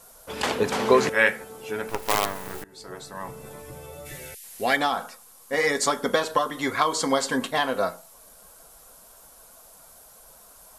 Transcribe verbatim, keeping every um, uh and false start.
It's goes. Hey, je ne peux pas review ce restaurant. Why not? Hey, it's like the best barbecue house in Western Canada.